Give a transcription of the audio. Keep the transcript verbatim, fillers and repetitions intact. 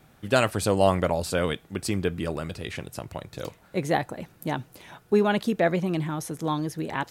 We've done it for so long, but also it would seem to be a limitation at some point too. Exactly. Yeah. We want to keep everything in-house as long as we absolutely